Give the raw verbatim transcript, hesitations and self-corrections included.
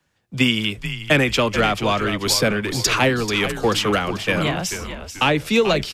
The, the N H L draft N H L lottery draft was centered lottery entirely, entirely, of course, around him. Yes. Yes. I feel like